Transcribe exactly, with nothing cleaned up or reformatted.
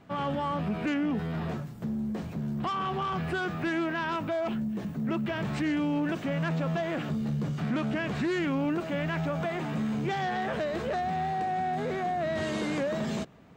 I want to do, I want to do now, girl. Look at you, looking at your baby. Look at you, looking at your baby. Yeah, yeah.